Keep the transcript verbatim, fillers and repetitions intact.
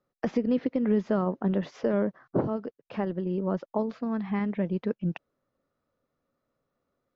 A significant reserve under Sir Hugh Calveley was also on hand ready to intercept.